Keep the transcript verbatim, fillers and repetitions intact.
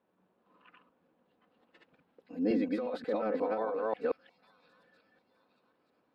And these exhausts come out of a hard rock.